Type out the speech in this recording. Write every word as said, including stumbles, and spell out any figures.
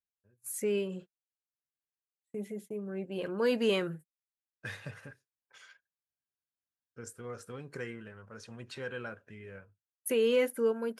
Sí, sí, sí, sí, muy bien, muy bien. Estuvo, estuvo increíble, me pareció muy chévere la actividad. Sí, estuvo muy